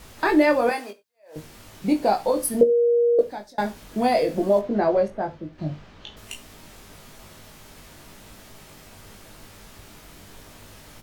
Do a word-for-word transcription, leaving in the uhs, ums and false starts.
a na-ewere Niger dịka otu n'ime kacha nwee ekpomọkụ na West Africa.